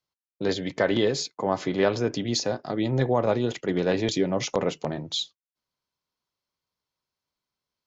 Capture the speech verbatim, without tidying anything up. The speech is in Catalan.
Les vicaries, com a filials de Tivissa, havien de guardar-hi els privilegis i honors corresponents.